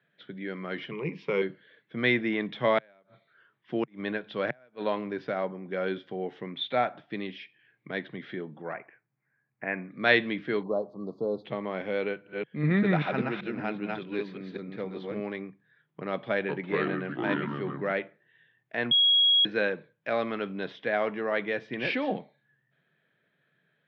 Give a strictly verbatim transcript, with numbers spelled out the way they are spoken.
with you emotionally. So for me, the entire forty minutes or however long this album goes for, from start to finish, makes me feel great. And made me feel great from the first time I heard it mm-hmm. to the hundreds and hundreds of listens until this morning when I played it again, and it made me feel great. And there's an element of nostalgia, I guess, in it. Sure.